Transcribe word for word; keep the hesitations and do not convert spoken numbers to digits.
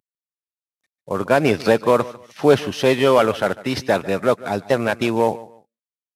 Organic Records fue su sello a los artistas de rock alternativo